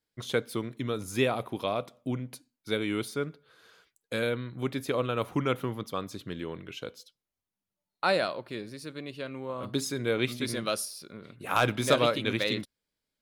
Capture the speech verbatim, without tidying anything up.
Schätzungen immer sehr akkurat und seriös sind, ähm, wurde jetzt hier online auf hundertfünfundzwanzig Millionen geschätzt. Ah ja, okay, siehst du, bin ich ja nur ein bisschen in der richtigen, ein bisschen was, äh, ja, du bist aber in der richtigen Welt.